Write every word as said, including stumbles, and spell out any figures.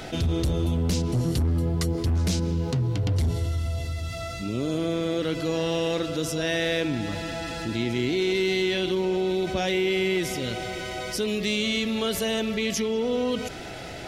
Recordo sempre di via do paese, sentimmo sempre giù